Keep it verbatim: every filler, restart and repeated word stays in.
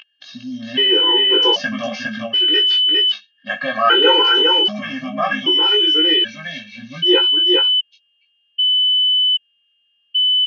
qui est potentiellement public, public. Il y a quand même un lien entre lien entre vous et vos maris. Vos maris, désolé, désolé, je vais vous le dire, vous le dire.